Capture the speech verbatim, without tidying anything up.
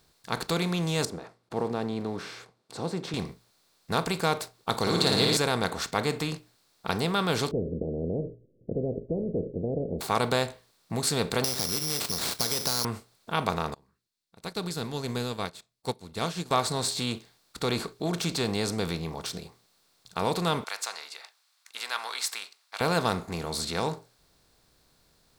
a ktorými nie sme v porovnaní už s hocičím. Napríklad, ako ľudia nevyzeráme ako špagety a nemáme žlté banány, teda v tomto tvare a farbe musíme prenechať jedinečnosť špagetám a banánom. A takto by sme mohli menovať kopu ďalších vlastností, v ktorých určite nie sme výnimoční. Ale o to nám predsa nejde. Ide nám o istý relevantný rozdiel,